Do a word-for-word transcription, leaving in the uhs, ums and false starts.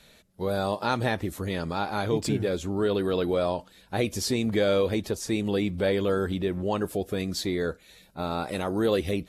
Well, I'm happy for him. I, I hope he does really, really well. I hate to see him go. Hate to see him leave Baylor. He did wonderful things here. Uh, and I really hate